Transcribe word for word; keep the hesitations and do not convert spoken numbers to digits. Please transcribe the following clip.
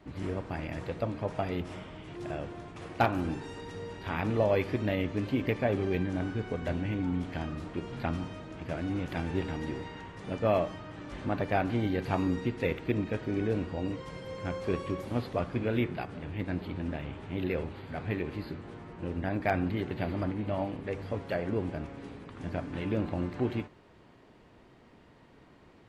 ที่เข้าไปอาจจะต้องเข้าไปตั้งฐานลอยขึ้นในพื้นที่ใกล้ๆบริเวณนั้นเพื่อกดดันไม่ให้มีการจุดซ้ำนะครับอันนี้ในทางที่ทำอยู่แล้วก็มาตรการที่จะทำพิเศษขึ้นก็คือเรื่องของหากเกิดจุดฮอตสปอตขึ้นก็รีบดับอย่างให้ทันทีทันใดให้เร็วดับให้เร็วที่สุดรวมทั้งการที่ประชาสัมพันธ์พี่น้องได้เข้าใจร่วมกันนะครับในเรื่องของผู้ที่